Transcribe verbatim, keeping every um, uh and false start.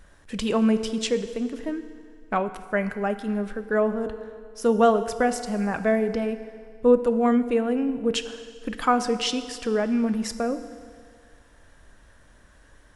Should he only teach her to think of him, not with the frank liking of her girlhood, so well expressed to him that very day, but with the warm feeling which could cause her cheeks to redden when he spoke?